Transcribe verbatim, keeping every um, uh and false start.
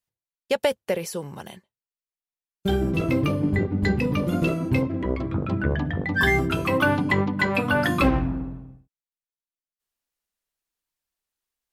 ja Petteri Summanen.